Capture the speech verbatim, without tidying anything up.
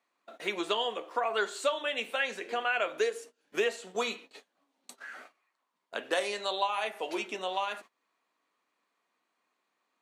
He was on the cross. There's so many things that come out of this, this week. A day in the life, a week in the life.